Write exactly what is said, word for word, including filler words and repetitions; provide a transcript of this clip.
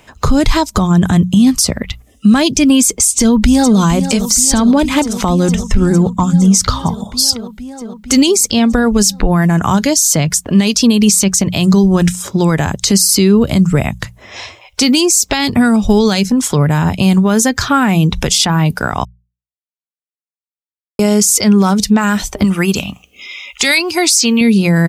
could have gone unanswered. Might Denise still be alive if someone had followed through on these calls? Denise Amber was born on August sixth, nineteen eighty-six in Englewood, Florida, to Sue and Rick. Denise spent her whole life in Florida and was a kind but shy girl. And loved math and reading. During her senior year,